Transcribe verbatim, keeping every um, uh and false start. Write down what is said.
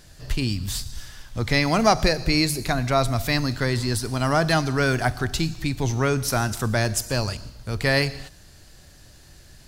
peeves. Okay, one of my pet peeves that kind of drives my family crazy is that when I ride down the road, I critique people's road signs for bad spelling. Okay?